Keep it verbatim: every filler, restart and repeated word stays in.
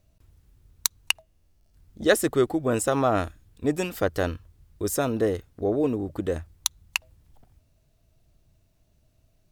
Yɛse Kwaku Bonsam a ne din fata no osian dɛ wɔwoo no wɔ kuda.